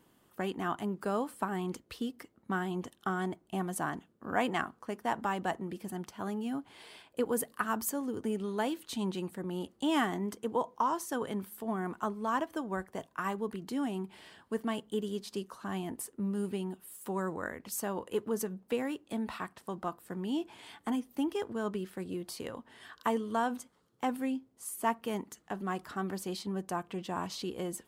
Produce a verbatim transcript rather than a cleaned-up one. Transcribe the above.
right now and go find Peak Mind on Amazon right now. Click that buy button because I'm telling you, it was absolutely life-changing for me, and it will also inform a lot of the work that I will be doing with my A D H D clients moving forward. So it was a very impactful book for me, and I think it will be for you too. I loved every second of my conversation with Doctor Josh. She is